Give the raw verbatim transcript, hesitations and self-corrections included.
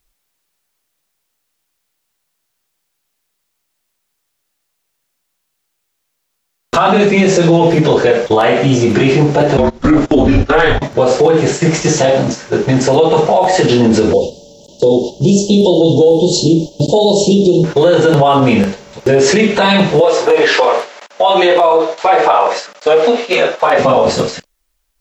one hundred years ago, people had light, easy breathing pattern. It was forty to sixty seconds. That means a lot of oxygen in the body. So these people would go to sleep and fall asleep in less than one minute. The sleep time was very short, only about five hours. So I put here five hours of sleep.